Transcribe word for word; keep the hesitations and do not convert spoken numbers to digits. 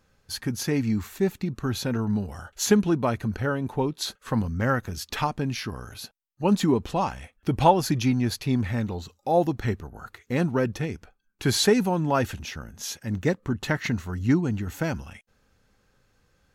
could save you fifty percent or more simply by comparing quotes from America's top insurers. Once you apply, the Policy Genius team handles all the paperwork and red tape to save on life insurance and get protection for you and your family.